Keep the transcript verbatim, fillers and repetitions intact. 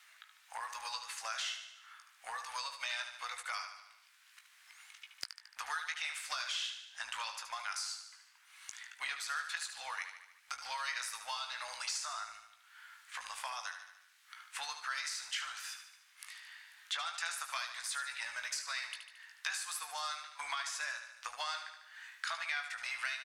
or of the will of the flesh, or of the will of man, but of God. The Word became flesh and dwelt among us. We observed his glory, the glory as the one and only Son from the Father, full of grace and truth. John testified concerning him and exclaimed, "This was the one whom I said, the one coming after me ranked